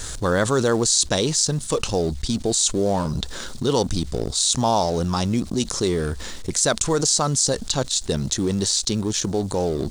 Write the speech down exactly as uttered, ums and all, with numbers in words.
Wherever there was space and foothold, people swarmed, little people, small and minutely clear, except where the sunset touched them to indistinguishable gold.